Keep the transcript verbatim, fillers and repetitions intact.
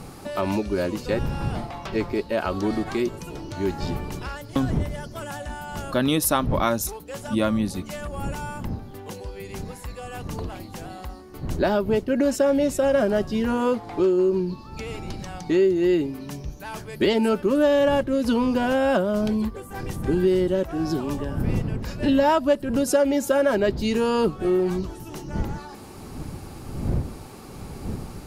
Amugu ya Richard, aka Agodu K Yoji. Can you sample us your music? La we todo sami sara na chiro. Eh eh. Beno tuvera tuzunga. Tuvera tuzunga. La we todo sami sana na chiro.